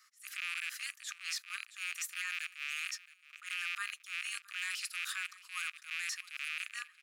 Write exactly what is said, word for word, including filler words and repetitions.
Στη φιλογραφία της Whisman, ζωή της τριάντα μηνιές, που περιλαμβάνει και δύο τουλάχιστον hardcore από τα μέσα του εβδομήντα,